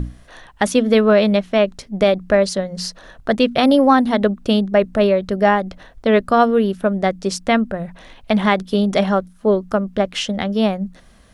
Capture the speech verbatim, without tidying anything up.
as if they were in effect dead persons. But if anyone had obtained by prayer to God the recovery from that distemper, and had gained a healthful complexion again,